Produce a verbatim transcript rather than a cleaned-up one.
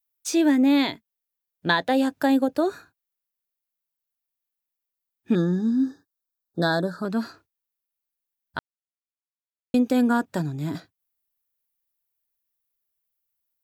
ちはね、また厄介事？ふーん、なるほど。進展があったのね。